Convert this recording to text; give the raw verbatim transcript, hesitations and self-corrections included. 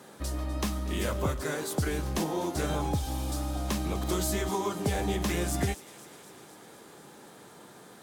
Я покаюсь пред Богом, но кто сегодня не без греха?